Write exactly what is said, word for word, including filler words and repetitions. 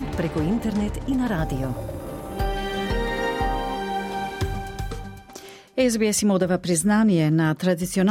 preko internet in na radio. S B S im odava priznanje na tradicionalno